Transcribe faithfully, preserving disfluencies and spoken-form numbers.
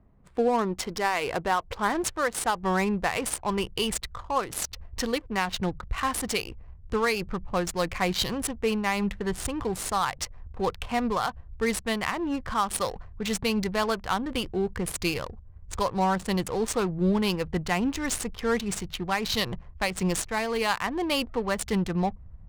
formed today about plans for a submarine base on the east coast to lift national capacity. Three proposed locations have been named for the single site: Port Kembla, Brisbane and Newcastle, which is being developed under the AUKUS deal. Scott Morrison is also warning of the dangerous security situation facing Australia and the need for Western democracy